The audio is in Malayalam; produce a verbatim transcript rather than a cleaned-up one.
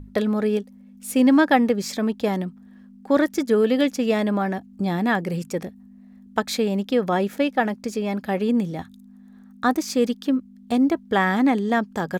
ഹോട്ടൽ മുറിയിൽ സിനിമ കണ്ട് വിശ്രമിക്കാനും കുറച്ച് ജോലികൾ ചെയ്യാനുമാണ് ഞാൻ ആഗ്രഹിച്ചത്, പക്ഷേ എനിക്ക് വൈഫൈ കണക്റ്റുചെയ്യാൻ കഴിയുന്നില്ല; അത് ശരിക്കും എൻറെ പ്ലാനെല്ലാം തകർത്തു.